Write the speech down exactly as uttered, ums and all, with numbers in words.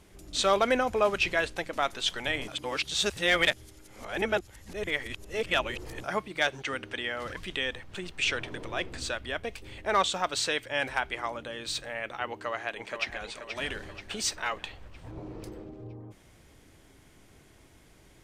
So let me know below what you guys think about this grenade. I hope you guys enjoyed the video. If you did, please be sure to leave a like, because that'd be epic. And also have a safe and happy holidays, and I will go ahead and catch you guys later. Peace out.